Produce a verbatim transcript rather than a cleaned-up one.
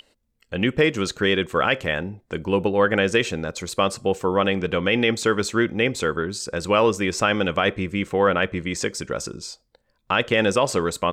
A new page was created for I CANN, the global organization that's responsible for running the domain name service root name servers, as well as the assignment of I P v four and I P v six addresses. I CANN is also responsible